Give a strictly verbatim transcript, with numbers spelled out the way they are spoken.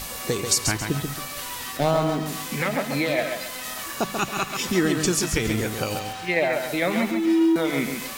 They expected? Um, not yet. You're anticipating it, though. Yeah, the only reason